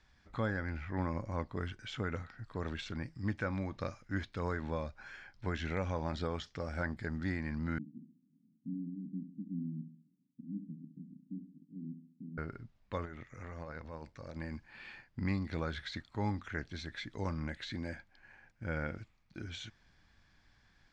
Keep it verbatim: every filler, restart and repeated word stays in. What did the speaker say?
Kaijavin runo alkoi soida korvissani, mitä muuta yhtä oivaa voisi rahallansa ostaa hänken viinin myy. Paljon rahaa ja valtaa, niin minkälaiseksi konkreettiseksi onneksi ne